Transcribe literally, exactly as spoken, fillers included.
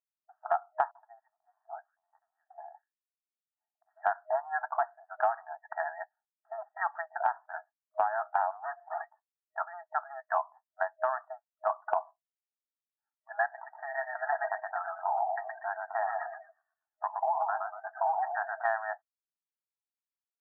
for that fascinating insight into eukarya. If you have any other questions regarding our eukarya, please feel free to ask us via our website, w w w dot mentority dot com. Remember to tune in to the next episode of Talking Eukarya. For all of us at Talking Eukarya,